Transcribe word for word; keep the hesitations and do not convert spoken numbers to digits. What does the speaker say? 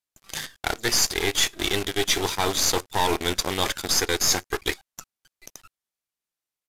At this stage, the individual Houses of Parliament are not considered separately.